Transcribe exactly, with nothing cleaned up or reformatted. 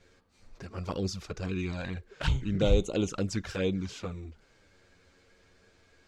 Der Mann war Außenverteidiger, ey. Ihn da jetzt alles anzukreiden, ist schon...